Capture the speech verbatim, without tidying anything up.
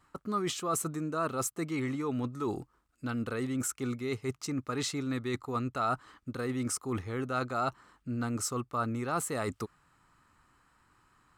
ಆತ್ಮವಿಶ್ವಾಸದಿಂದ ರಸ್ತೆಗೆ ಇಳ್ಯೋ ಮೊದ್ಲು ನನ್ ಡ್ರೈವಿಂಗ್ ಸ್ಕಿಲ್ಗೆ ಹೆಚ್ಚಿನ್ ಪರಿಶೀಲ್ನೆ ಬೇಕು ಅಂತ ಡ್ರೈವಿಂಗ್ ಸ್ಕೂಲ್ ಹೇಳ್ದಾಗ ನಂಗ್ ಸ್ವಲ್ಪ ನಿರಾಸೆ ಆಯ್ತು.